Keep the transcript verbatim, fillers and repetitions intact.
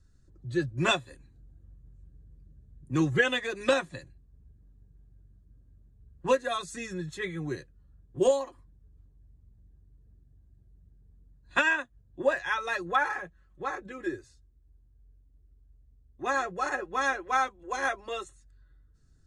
Just nothing. No vinegar, nothing. What y'all season the chicken with? Water? Huh? What? I like, why, why do this? Why, why, why, why, why must